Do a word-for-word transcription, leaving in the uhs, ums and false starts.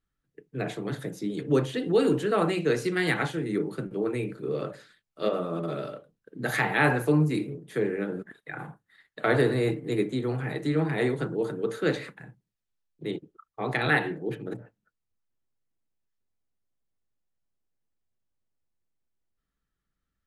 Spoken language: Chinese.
那什么很新颖？我知我有知道那个西班牙是有很多那个呃海岸的风景，确实是很美呀。而且那那个地中海，地中海有很多很多特产，那好像橄榄油什么的。